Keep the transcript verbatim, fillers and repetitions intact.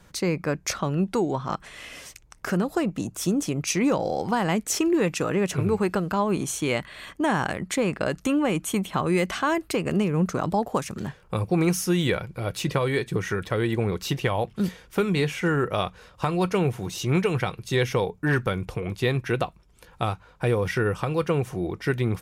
这个程度哈，可能会比仅仅只有外来侵略者这个程度会更高一些。嗯、那这个丁未期条约它这个内容主要包括什么呢？呃，顾名思义啊，呃，七条约就是条约一共有七条，嗯、分别是呃韩国政府行政上接受日本统监指导啊、呃，还有是韩国政府制定